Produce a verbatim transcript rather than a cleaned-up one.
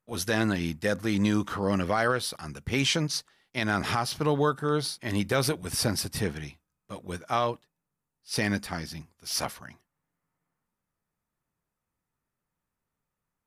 was then a deadly new coronavirus on the patients and on hospital workers, and he does it with sensitivity, but without sanitizing the suffering.